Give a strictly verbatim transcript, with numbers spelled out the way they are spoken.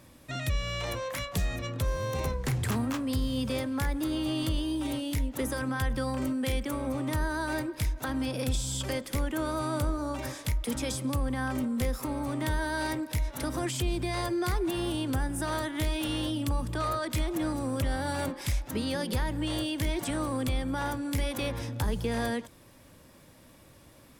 تو میده منی، بذار مردم بدونن غم عشق تو رو تو چشمونم بخونن. تو خورشید منی، من ذره‌ای محتاج نورم. بیا گرمی به جون من بده اگر